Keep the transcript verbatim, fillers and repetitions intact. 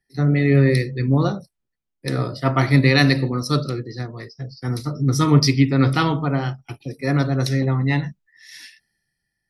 está medio de, de moda, pero ya para gente grande como nosotros, ¿viste? Ya, pues, ya- ya no, so- no somos chiquitos, no estamos para hasta quedarnos hasta las seis de la mañana.